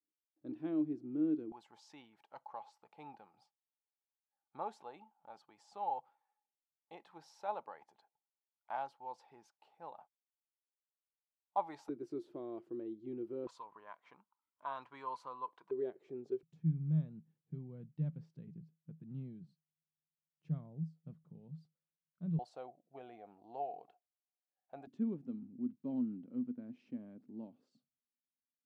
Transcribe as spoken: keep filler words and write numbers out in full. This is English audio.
and how his murder was received across the kingdoms. Mostly, as we saw, it was celebrated, as was his killer. Obviously, this was far from a universal reaction, and we also looked at the reactions of two men who were devastated at the news. Charles, of course, and also William Laud, and the two of them would bond over their shared loss.